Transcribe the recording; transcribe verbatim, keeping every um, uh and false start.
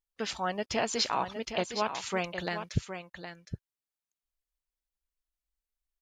befreundete er sich auch mit Edward Frankland.